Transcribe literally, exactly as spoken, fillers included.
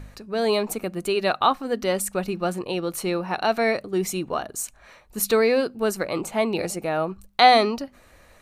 William to get the data off of the disk, but he wasn't able to. However, Lucy was. The story was written ten years ago, and